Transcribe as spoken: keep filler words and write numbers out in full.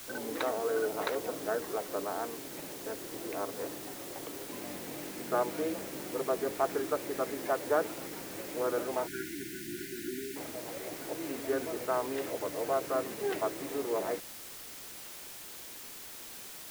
diminta oleh W H O terkait pelaksanaan tes P C R test. Di samping berbagai fasilitas kita tingkatkan, mulai dari rumah sakit, oksigen, vitamin, obat-obatan, tempat tidur, ruang I C U.